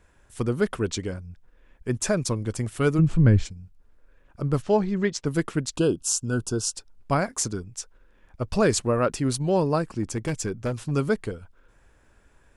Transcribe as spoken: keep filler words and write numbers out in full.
for the vicarage again, intent on getting further information, and before he reached the vicarage gates noticed, by accident, a place whereat he was more likely to get it than from the vicar.